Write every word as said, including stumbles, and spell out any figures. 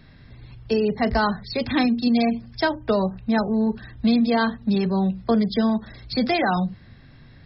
အေအေ ဘက်ကရခိုင်ပြည်နယ်ကျောက်တော်၊မြောက်ဦး၊မင်းပြား၊မြေပုံ၊ပုဏ္ဏားကျွန်း၊ရသေ့တောင်